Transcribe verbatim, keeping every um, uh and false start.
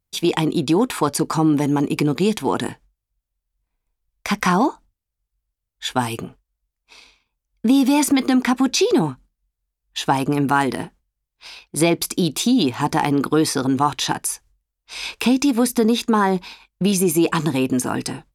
wie ein Idiot vorzukommen, wenn man ignoriert wurde. Kakao? Schweigen. Wie wär's mit nem Cappuccino? Schweigen im Walde. Selbst E T hatte einen größeren Wortschatz. Katie wusste nicht mal, wie sie sie anreden sollte.